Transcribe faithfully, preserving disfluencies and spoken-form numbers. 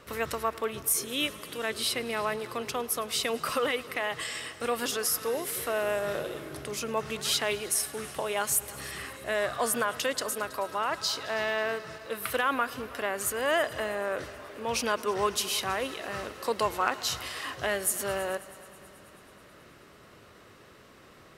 Powiatowa Policji, która dzisiaj miała niekończącą się kolejkę rowerzystów, którzy mogli dzisiaj swój pojazd oznaczyć, oznakować. W ramach imprezy można było dzisiaj kodować z